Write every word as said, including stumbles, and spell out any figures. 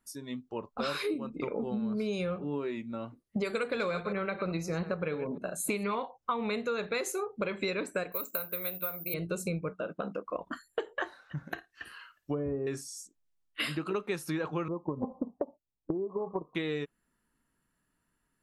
sin importar Ay, cuánto Dios comas. mío. Uy, no. Yo creo que le voy a poner una condición a esta pregunta. Si no aumento de peso, prefiero estar constantemente hambriento sin importar cuánto coma. Pues yo creo que estoy de acuerdo con Hugo porque